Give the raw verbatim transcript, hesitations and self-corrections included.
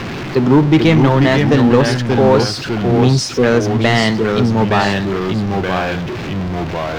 The group became known as the Lost Cause Minstrels Band in mobile.